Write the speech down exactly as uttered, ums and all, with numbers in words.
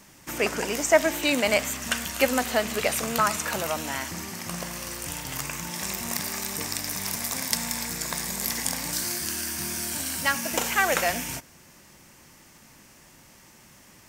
frequently, just every few minutes, give them a turn so we get some nice colour on there. Now for the tarragon,